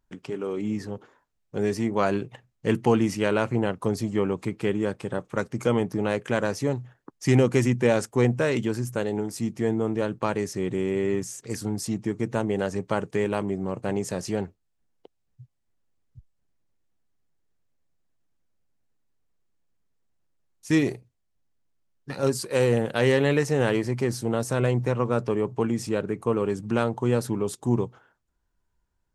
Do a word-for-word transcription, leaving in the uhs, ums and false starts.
el que lo hizo. Entonces igual el policía a la final consiguió lo que quería, que era prácticamente una declaración. Sino que si te das cuenta, ellos están en un sitio en donde al parecer es, es un sitio que también hace parte de la misma organización. Sí, es, eh, ahí en el escenario dice que es una sala de interrogatorio policial de colores blanco y azul oscuro.